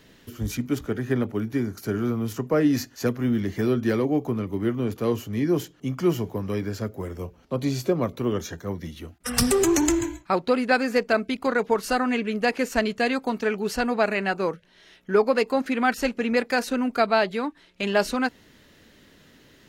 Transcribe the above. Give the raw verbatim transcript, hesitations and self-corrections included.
Los principios que rigen la política exterior de nuestro país, se ha privilegiado el diálogo con el gobierno de Estados Unidos, incluso cuando hay desacuerdo. Notisistema, Arturo García Caudillo. Autoridades de Tampico reforzaron el blindaje sanitario contra el gusano barrenador, luego de confirmarse el primer caso en un caballo en la zona